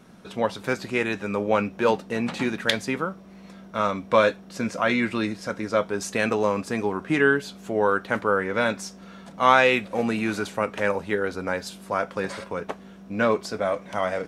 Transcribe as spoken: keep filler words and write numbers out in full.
It's more sophisticated than the one built into the transceiver. Um, but since I usually set these up as standalone single repeaters for temporary events, I only use this front panel here as a nice flat place to put notes about how I have it